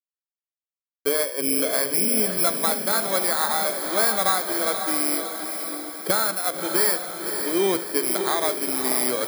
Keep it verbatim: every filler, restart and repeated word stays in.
الأهين لما كان ولي عهد وين راد يربيه؟ كان أكو بيت بيوت العرب اللي